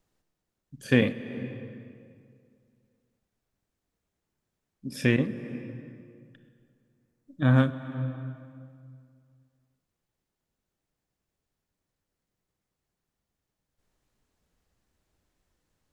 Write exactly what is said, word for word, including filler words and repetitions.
Sí, sí, ajá,